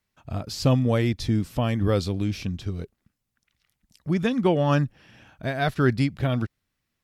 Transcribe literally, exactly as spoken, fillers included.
uh, some way to find resolution to it. We then go on, after a deep conversation,